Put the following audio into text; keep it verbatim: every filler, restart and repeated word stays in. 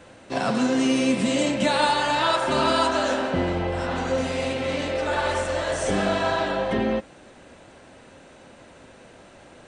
I believe in God our Father, I believe in Christ the Son.